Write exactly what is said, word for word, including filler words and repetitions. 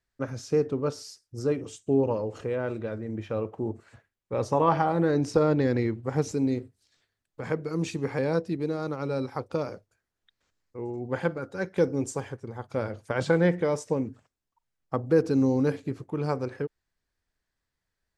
ما حسيته بس زي أسطورة أو خيال قاعدين بيشاركوه. فصراحة أنا إنسان يعني بحس إني بحب أمشي بحياتي بناء على الحقائق، وبحب أتأكد من صحة الحقائق. فعشان هيك أصلا حبيت إنه نحكي في كل هذا الحوار.